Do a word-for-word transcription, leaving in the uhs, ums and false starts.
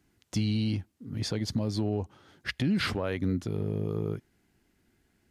die, ich sage jetzt mal so, stillschweigend äh,